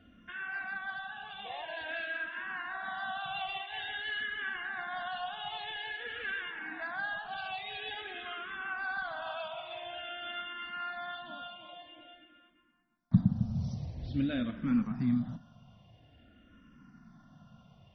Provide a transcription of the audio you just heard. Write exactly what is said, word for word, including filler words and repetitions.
بسم الله الرحمن الرحيم.